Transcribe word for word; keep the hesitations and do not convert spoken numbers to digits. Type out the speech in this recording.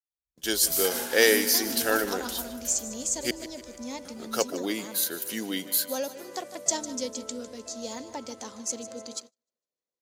just the A A C tournament. Orang-orang di sini sering menyebutnya dengan a couple weeks or a few weeks. Walaupun terpecah menjadi dua bagian pada tahun seribu tujuh ratus